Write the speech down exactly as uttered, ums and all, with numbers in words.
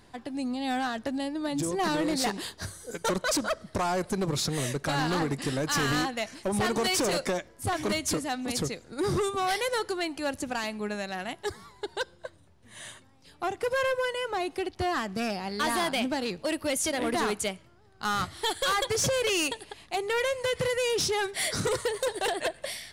ആട്ടുന്ന ഇങ്ങനെയാണോ ആട്ടുന്നതെന്ന് മനസ്സിലാവണില്ല. കുറച്ച് പ്രായത്തിന്റെ പ്രശ്നങ്ങളുണ്ട്, കണ്ണ് പിടിക്കില്ല, സമ്മതിച്ചു സമ്മതിച്ചു. മോനെ നോക്കുമ്പോ എനിക്ക് കുറച്ച് പ്രായം കൂടുതലാണ്. ഉറക്കെ പറ മോനെ, മൈക്കെടുത്ത്. അതെ അല്ല പറയൂ. ഒരു ക്വസ്റ്റ്യൻ അങ്ങോട്ട് ചോദിച്ചേ. ആ അത് ശരി, എന്നോട് എന്താ ഇത്ര ദേഷ്യം?